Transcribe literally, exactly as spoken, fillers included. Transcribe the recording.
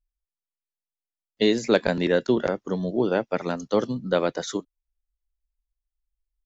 És la candidatura promoguda per l'entorn de Batasuna.